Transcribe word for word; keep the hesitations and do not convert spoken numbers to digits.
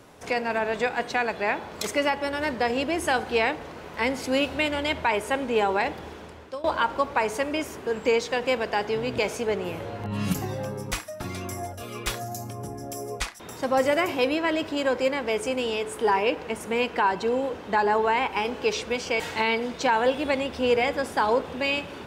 इसके अंदर जो अच्छा लग रहा है, इसके साथ में इन्होंने दही भी सर्व किया है एंड स्वीट में इन्होंने पायसम दिया हुआ है, तो आपको पायसम भी टेस्ट करके बताती हूँ कि कैसी बनी है। तो बहुत ज़्यादा हेवी वाली खीर होती है ना, वैसी नहीं है, इट्स लाइट। इसमें काजू डाला हुआ है एंड किशमिश है एंड चावल की बनी खीर है। तो साउथ में